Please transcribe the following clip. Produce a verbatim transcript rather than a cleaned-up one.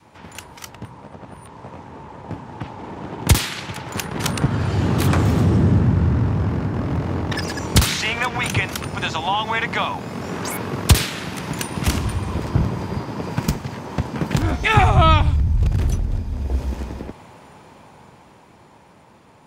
Seeing them weaken, but there's a long way to go.